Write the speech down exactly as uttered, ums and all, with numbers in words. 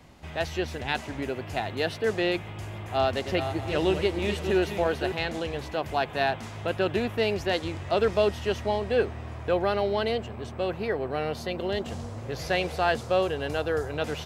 That's just an attribute of a cat. Yes, they're big. Uh, they take you know, a little getting used to as far as the handling and stuff like that, but they'll do things that you, other boats just won't do. They'll run on one engine. This boat here would run on a single engine. This same size boat and another, another